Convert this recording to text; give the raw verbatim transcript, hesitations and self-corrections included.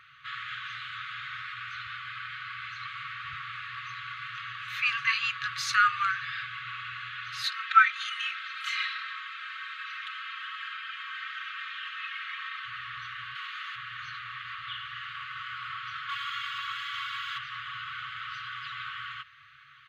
Feel the heat of summer. Super init.